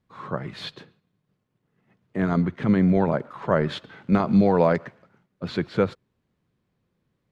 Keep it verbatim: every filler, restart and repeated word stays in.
Christ. And I'm becoming more like Christ, not more like a successful